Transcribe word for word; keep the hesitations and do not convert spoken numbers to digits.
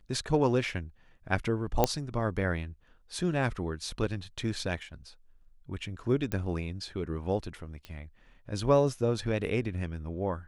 This coalition, after repulsing the barbarian, soon afterwards split into two sections, which included the Hellenes who had revolted from the king, as well as those who had aided him in the war.